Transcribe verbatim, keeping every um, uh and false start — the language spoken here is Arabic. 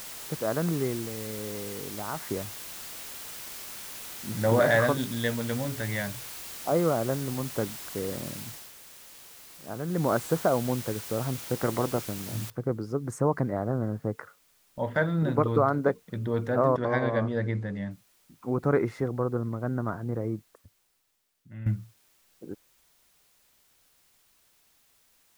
كانت اعلان لل... لعافية. اللي مش هو ناسي اعلان خالص. لم- لمنتج يعني. ايوه اعلان لمنتج، آه، اعلان لمؤسسة او منتج الصراحة مش فاكر برضه عشان مش فاكر بالظبط، بس هو كان اعلان انا فاكر. هو فعلا وبرضه الدوت عندك الدوتات دي اه بتبقى حاجة اه جميلة جدا يعني. وطارق الشيخ برضه لما غنى مع امير عيد. مم.